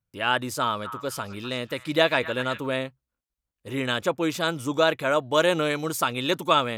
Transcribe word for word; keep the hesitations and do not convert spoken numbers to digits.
त्या दिसा हांवें तुका सांगिल्लें तें कित्याक आयकलें ना तुवें? रिणाच्या पयशांन जुगार खेळप बरें न्हय म्हूण सांगिल्लें तुका हांवें.